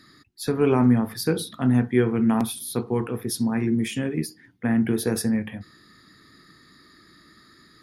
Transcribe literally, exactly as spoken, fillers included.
Several army officers, unhappy over Nasr's support of Ismaili missionaries, planned to assassinate him.